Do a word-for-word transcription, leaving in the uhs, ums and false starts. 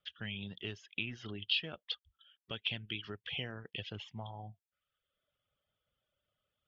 screen is easily chipped, but can be repaired if it's small.